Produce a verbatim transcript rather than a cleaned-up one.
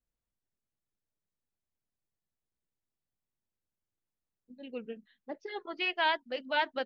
बिल्कुल बिल्कुल। अच्छा मुझे एक बात एक बात